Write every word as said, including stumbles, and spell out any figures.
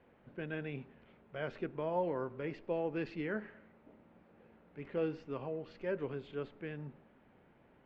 Been any basketball or baseball this year because the whole schedule has just been